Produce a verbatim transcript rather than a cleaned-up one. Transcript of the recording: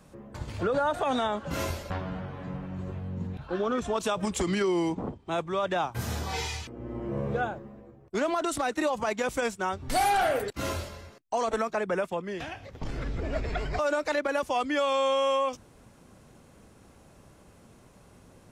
Look how far now. I wonder what happened to me, oh, my brother. Yeah. You remember those my three of my girlfriends now? Hey! All of them don't carry belly for me. Oh, don't carry belly for me, oh.